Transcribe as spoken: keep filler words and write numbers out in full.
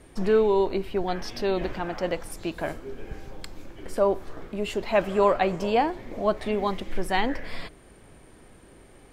do if you want to become a TEDx speaker. So you should have your idea, what you want to present.